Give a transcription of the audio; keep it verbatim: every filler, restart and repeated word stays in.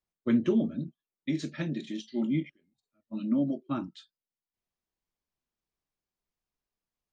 When dormant, these appendages draw nutrients as on a normal plant.